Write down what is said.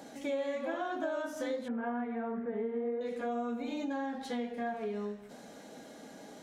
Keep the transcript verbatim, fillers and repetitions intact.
Wszystkiego dosyć mają, tylko wina czekają.